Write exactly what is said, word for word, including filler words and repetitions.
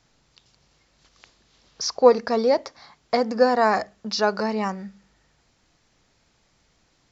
сколько лет эдгара джагарян